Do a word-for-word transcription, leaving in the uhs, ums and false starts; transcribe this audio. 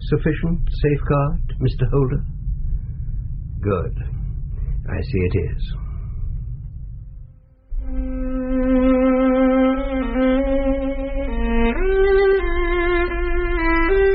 sufficient safeguard, Mister Holder? Good. I see it is.